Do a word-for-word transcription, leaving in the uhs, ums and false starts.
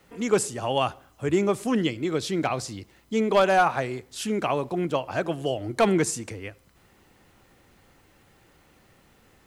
呢個時候啊，佢哋應該歡迎呢個宣教士，應該咧係宣教嘅工作係一個黃金嘅時期啊。